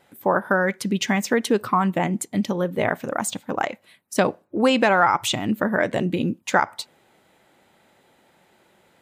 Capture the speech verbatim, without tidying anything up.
for her to be transferred to a convent and to live there for the rest of her life. So way better option for her than being trapped.